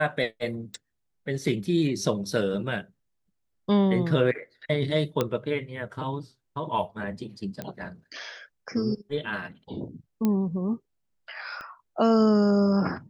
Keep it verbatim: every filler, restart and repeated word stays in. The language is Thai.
เป็นเป็นสิ่งที่ส่งเสริมอ่ะอืเป็นเคยมให้ให้คนประเภทเนี้ยเขาเขาออกมาจริงๆจังๆผคือมได้อ่านอือหือเออ